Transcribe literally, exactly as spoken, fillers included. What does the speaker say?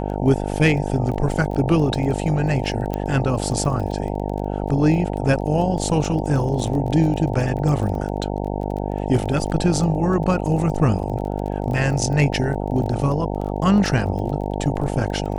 with faith in the perfectibility of human nature and of society, believed that all social ills were due to bad government. If despotism were but overthrown, man's nature would develop untrammeled to perfection.